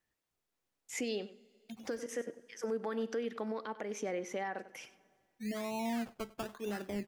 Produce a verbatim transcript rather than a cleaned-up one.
Sí, entonces es, es muy bonito ir como a apreciar ese arte. No, espectacular. De